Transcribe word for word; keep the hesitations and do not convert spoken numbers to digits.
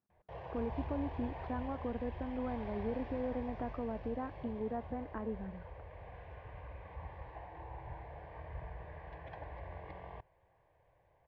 Poliki-poliki, txangoak gordetzen duen gailurrik ederrenetako batera inguratzen ari gara.